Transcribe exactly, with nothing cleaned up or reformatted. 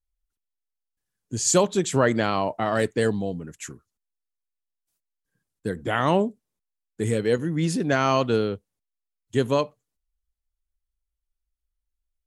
The Celtics right now are at their moment of truth. They're down. They have every reason now to give up